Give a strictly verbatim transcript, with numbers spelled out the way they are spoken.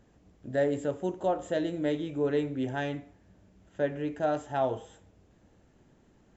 there is a food court selling Maggi Goreng behind Frederica's house